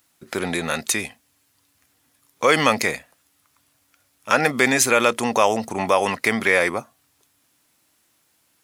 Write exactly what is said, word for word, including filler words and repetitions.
Tirindi nanti. Oy manke. Ani benisra la tun kwa un kurumba un kembre aiba.